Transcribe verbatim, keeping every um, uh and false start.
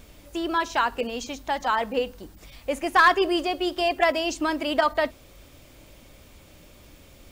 सीमा शाक्य ने शिष्टाचार भेंट की। इसके साथ ही बीजेपी के प्रदेश मंत्री डॉक्टर